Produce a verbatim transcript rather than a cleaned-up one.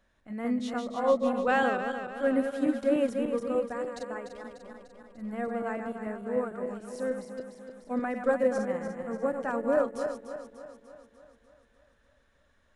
And then shall all be well, for in a few days we will go back to thy people, and there will I be their lord, or thy servant, or my brother's man, or what thou wilt.